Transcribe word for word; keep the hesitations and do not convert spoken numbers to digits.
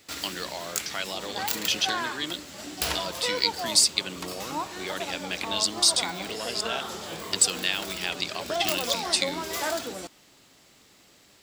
under our trilateral information sharing agreement uh, to increase even more. We already have mechanisms to utilize that, and so now we have the opportunity to